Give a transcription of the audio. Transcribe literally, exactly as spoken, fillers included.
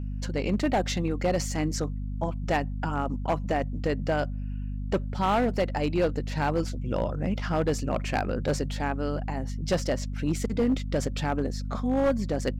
So the introduction, you get a sense of of that um, of that the, the the power of that idea of the travels of law, right? How does law travel? Does it travel as just as precedent? Does it travel as codes? Does it